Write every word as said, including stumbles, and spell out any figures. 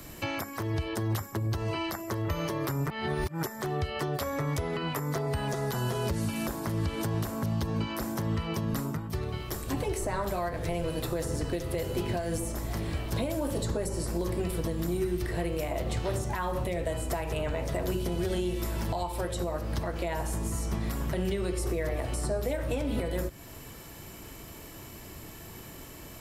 Sound art and painting with a twist is a good fit because painting with a twist is looking for the new cutting edge, what's out there that's dynamic, that we can really offer to our, our guests a new experience. So they're in here, they're